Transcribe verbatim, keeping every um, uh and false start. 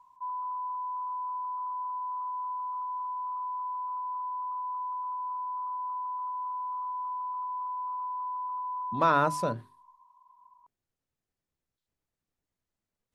Massa.